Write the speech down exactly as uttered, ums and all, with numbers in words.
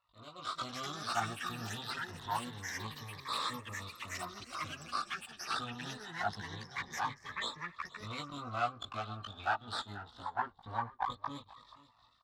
Enabling them to get into the atmosphere of their work more quickly